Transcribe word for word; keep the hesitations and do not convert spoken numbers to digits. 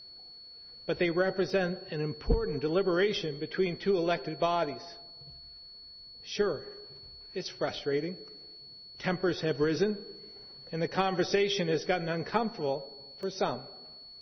but they represent an important deliberation between two elected bodies. Sure, it's frustrating. Tempers have risen, and the conversation has gotten uncomfortable for some.